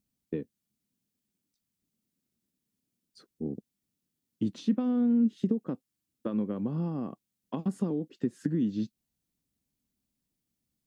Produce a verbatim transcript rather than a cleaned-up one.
で、そう。一番ひどかったのが、まあ、朝起きてすぐいじっ